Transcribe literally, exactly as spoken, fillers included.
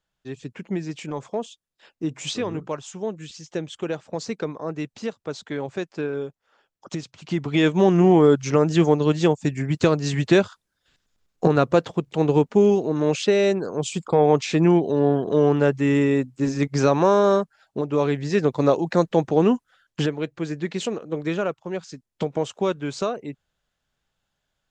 J'ai fait toutes mes études en France. Et tu sais, on nous Mhm. parle souvent du système scolaire français comme un des pires parce que, en fait, euh, pour t'expliquer brièvement, nous, euh, du lundi au vendredi, on fait du huit heures à dix-huit heures. On n'a pas trop de temps de repos, on enchaîne. Ensuite, quand on rentre chez nous, on, on a des, des examens, on doit réviser, donc on n'a aucun temps pour nous. J'aimerais te poser deux questions. Donc déjà, la première, c'est t'en penses quoi de ça? Et